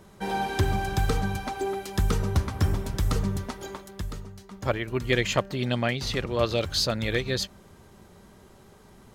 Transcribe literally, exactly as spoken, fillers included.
Փարիգուր երեքշաբթի ինը մայիս երկու հազար քսաներեք